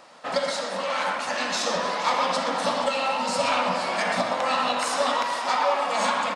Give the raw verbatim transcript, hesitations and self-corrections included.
They survived cancer. I want you to come down on this island and come around up front. I want you to have to